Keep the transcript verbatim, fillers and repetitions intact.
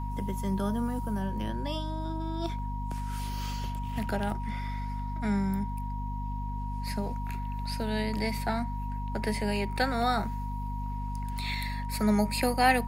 で別にどうでもよくなるんだよね。だからうんそうそれでさ、私が言ったのはその目標がある